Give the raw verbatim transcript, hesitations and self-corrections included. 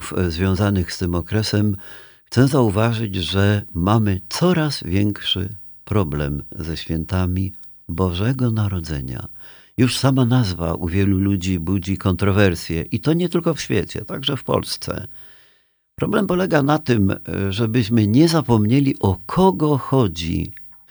związanych z tym okresem, chcę zauważyć, że mamy coraz większy problem ze świętami Bożego Narodzenia. Już sama nazwa u wielu ludzi budzi kontrowersje i to nie tylko w świecie, także w Polsce. Problem polega na tym, żebyśmy nie zapomnieli, o kogo chodzi